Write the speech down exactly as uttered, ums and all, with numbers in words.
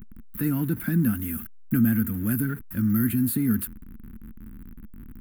They all depend on you, no matter the weather, emergency, or... T